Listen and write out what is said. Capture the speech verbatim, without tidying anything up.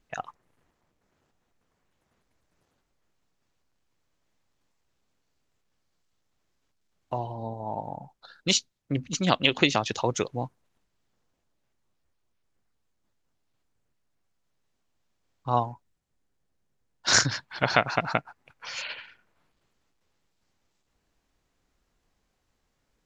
Ja.哦，你喜你你想你会想去陶喆吗？哦，哈哈哈哈。